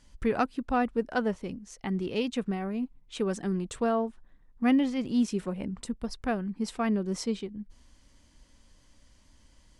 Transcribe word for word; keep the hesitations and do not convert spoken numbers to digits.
Preoccupied with other things and the age of Mary, she was only twelve, rendered it easy for him to postpone his final decision.